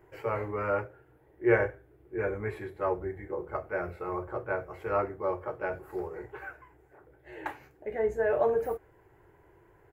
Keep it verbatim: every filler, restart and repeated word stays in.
So uh, yeah, yeah, the missus told me you've got to cut down, so I cut down. I said, oh, well, I cut down before then. Okay, so on the top